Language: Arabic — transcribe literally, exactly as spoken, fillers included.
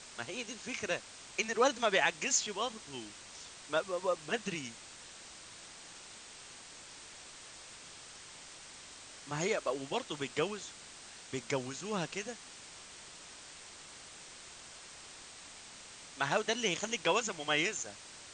ما هي دي الفكره، ان الولد ما بيعجزش برضه بدري. ما هي وبرضه بيتجوز، بيتجوزوها كده. ما هو ده اللي هيخلي الجوازه مميزه.